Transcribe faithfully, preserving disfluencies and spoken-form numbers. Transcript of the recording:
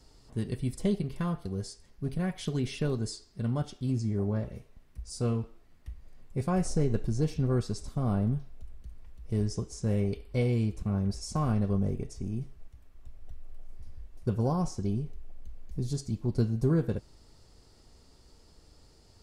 that if you've taken calculus, we can actually show this in a much easier way. So if I say the position versus time is, let's say, a times sine of omega t, the velocity is just equal to the derivative.